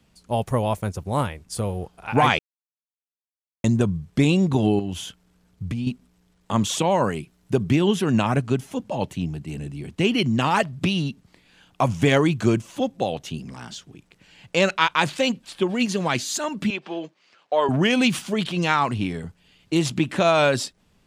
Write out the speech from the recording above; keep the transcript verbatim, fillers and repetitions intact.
all-pro offensive line. So right. I, and the Bengals beat, I'm sorry, the Bills are not a good football team at the end of the year. They did not beat a very good football team last week. And I, I think the reason why some people are really freaking out here is because